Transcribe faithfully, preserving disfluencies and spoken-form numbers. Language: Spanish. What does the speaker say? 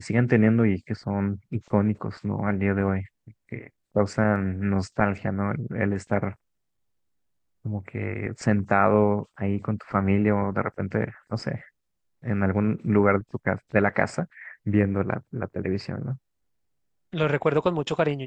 siguen teniendo y que son icónicos, ¿no? Al día de hoy, que causan nostalgia, ¿no? El, el estar como que sentado ahí con tu familia o de repente, no sé, en algún lugar de tu casa, de la casa, viendo la, la televisión, ¿no? Lo recuerdo con mucho cariño.